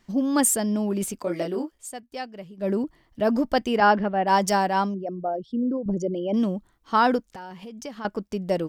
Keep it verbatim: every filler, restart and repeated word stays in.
ಹುಮ್ಮಸ್ಸನ್ನು ಉಳಿಸಿಕೊಳ್ಳಲು ಸತ್ಯಾಗ್ರಹಿಗಳು ರಘುಪತಿ ರಾಘವ ರಾಜಾರಾಮ್ ಎಂಬ ಹಿಂದೂ ಭಜನೆಯನ್ನು ಹಾಡುತ್ತಾ ಹೆಜ್ಜೆ ಹಾಕುತ್ತಿದ್ದರು.